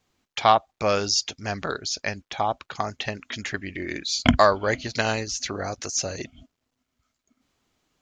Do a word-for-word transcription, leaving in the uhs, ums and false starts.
Top Buzzed members and top content contributors are recognized throughout the site.